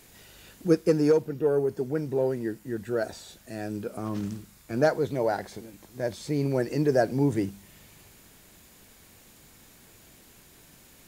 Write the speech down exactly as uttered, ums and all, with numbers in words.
with in the open door with the wind blowing your, your dress. And, um, and that was no accident. That scene went into that movie